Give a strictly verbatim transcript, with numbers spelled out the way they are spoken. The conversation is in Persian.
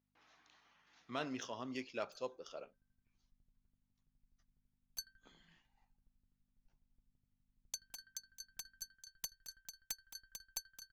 من میخواهم یک لپتاپ بخرم.